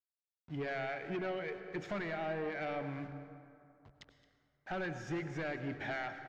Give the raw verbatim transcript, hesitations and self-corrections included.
Yeah, you know, it, it's funny. I um, had a zigzaggy path